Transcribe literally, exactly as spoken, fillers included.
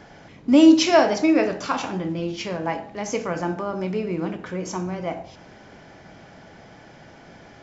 Nature, that means we have to touch on the nature. Like, let's say, for example, maybe we want to create somewhere that